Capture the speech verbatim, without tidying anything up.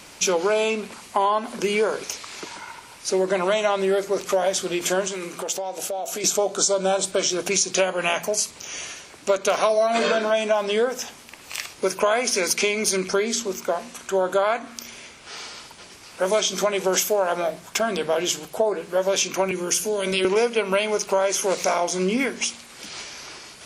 shall reign on the earth. So we're going to reign on the earth with Christ when He returns, and of course all the fall feasts focus on that, especially the Feast of Tabernacles. But uh, how long are we going to reign on the earth with Christ as kings and priests with God, to our God? Revelation twenty verse four, I won't turn there, but I'll just quote it. Revelation twenty verse four, and they lived and reigned with Christ for a thousand years.